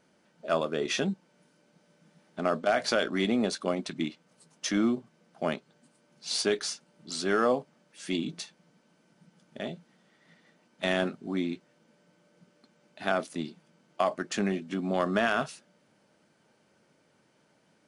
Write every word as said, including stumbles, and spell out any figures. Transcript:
elevation, and our backside reading is going to be two point six zero feet. Okay, and we have the opportunity to do more math.